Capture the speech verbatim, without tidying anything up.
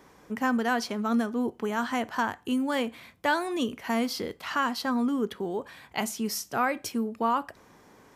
看不到前方的路，不要害怕，因为当你开始踏上路途 ，as you start to walk